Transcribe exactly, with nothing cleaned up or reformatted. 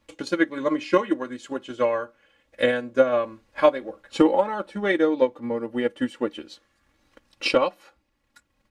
Specifically, let me show you where these switches are and um, how they work. So on our two eighty locomotive, we have two switches. Chuff